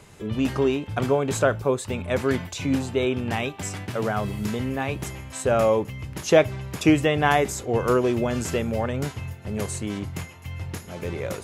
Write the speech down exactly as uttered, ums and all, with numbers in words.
weekly. I'm going to start posting every Tuesday night around midnight. So check Tuesday nights or early Wednesday morning and you'll see my videos.